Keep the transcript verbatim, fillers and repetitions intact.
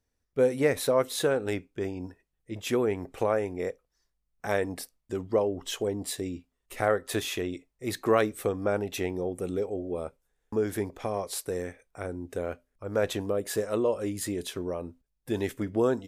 But yes, I've certainly been enjoying playing it, and the Roll twenty character sheet is great for managing all the little uh, moving parts there, and uh, I imagine makes it a lot easier to run than if we weren't